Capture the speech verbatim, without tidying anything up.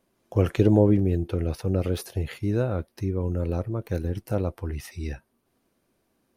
Cualquier movimiento en la zona restringida activa una alarma que alerta a la policía.